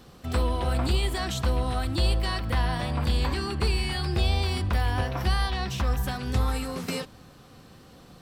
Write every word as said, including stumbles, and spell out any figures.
Кто ни за что никогда не любил, мне и так хорошо со мною.